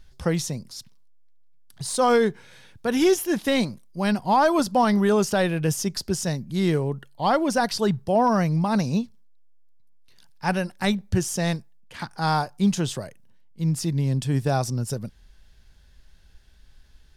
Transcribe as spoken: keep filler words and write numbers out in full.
precincts. So, but here's the thing. When I was buying real estate at a six percent yield, I was actually borrowing money at an eight percent uh, interest rate in Sydney in two thousand seven.